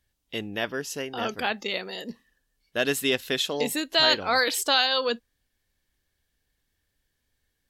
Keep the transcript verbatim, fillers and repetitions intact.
in Never Say Never. Oh, god damn it. That is the official Is it that title. Art style with